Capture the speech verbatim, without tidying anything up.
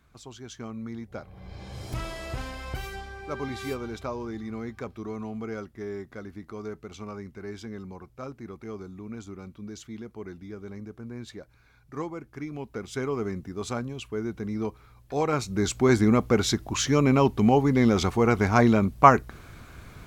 asociación militar. La policía del estado de Illinois capturó a un hombre al que calificó de persona de interés en el mortal tiroteo del lunes durante un desfile por el Día de la Independencia. Robert Crimo tercero, de veintidós años, fue detenido horas después de una persecución en automóvil en las afueras de Highland Park.